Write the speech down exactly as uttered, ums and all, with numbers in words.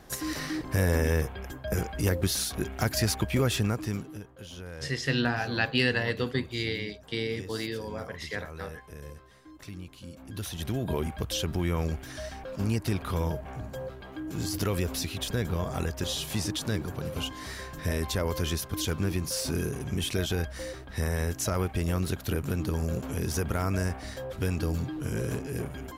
E, jakby akcja skupiła się na tym, że... Esa es la, la piedra de tope que, que he podido apreciar hasta ahora. Kliniki dosyć długo i potrzebują nie tylko zdrowia psychicznego, ale też fizycznego, ponieważ e, ciało też jest potrzebne, więc e, myślę, że e, całe pieniądze, które będą e, zebrane, będą e,